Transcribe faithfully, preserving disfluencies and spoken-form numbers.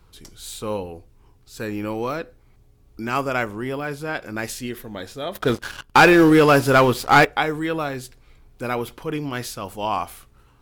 So said, you know what? Now that I've realized that and I see it for myself, because I didn't realize that I was, I, I realized that I was putting myself off